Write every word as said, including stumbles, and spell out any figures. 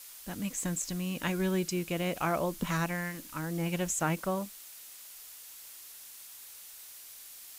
That makes sense to me. I really do get it. Our old pattern, our negative cycle.